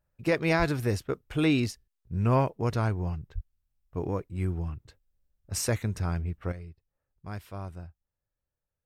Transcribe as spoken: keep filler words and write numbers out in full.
Get me out of this, but please, not what I want, but what you want." A second time he prayed, "My Father,